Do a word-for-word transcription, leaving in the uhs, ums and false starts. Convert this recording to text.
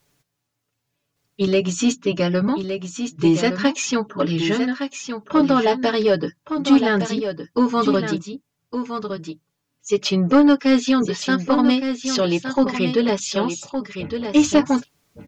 Il existe également Il existe des également attractions pour les jeunes attractions pour pendant les la jeunes période pendant du la lundi période au vendredi. lundi au vendredi. C'est une bonne occasion de s'informer sur les progrès de la science et sa contribution